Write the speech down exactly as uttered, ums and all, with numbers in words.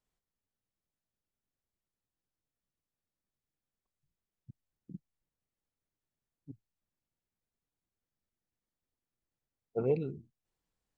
طب ايه ال-